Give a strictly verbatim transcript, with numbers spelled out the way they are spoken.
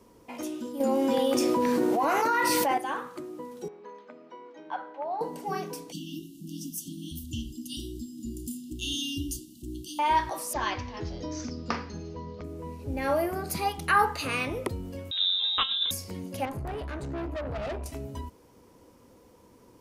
You'll need one large feather, a ballpoint pen, you can see and a pair of side cutters. Now we will take our pen, carefully unscrew the lid,